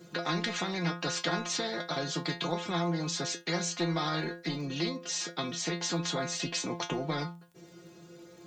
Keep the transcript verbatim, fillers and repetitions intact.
angefangen hat das Ganze, also getroffen haben wir uns das erste Mal in Linz am sechsundzwanzigsten Oktober